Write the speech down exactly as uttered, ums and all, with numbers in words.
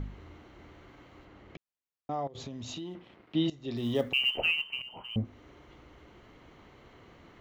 Наус эм си пиздили, я